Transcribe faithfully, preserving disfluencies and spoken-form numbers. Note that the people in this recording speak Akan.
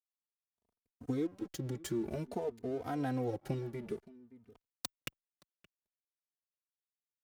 Wɔabutubutu nkɔɔpoo anan wɔ pono bi do.